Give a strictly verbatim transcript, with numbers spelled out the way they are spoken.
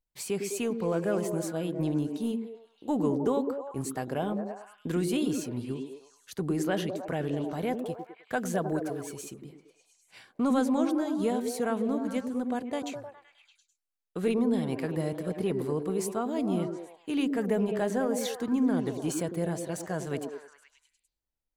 Всех сил полагалось на свои дневники, Google Doc, Instagram, друзей и семью, чтобы изложить в правильном порядке, как заботилась о себе. Но, возможно, я все равно где-то напортачила. Временами, когда этого требовало повествование, или когда мне казалось, что не надо в десятый раз рассказывать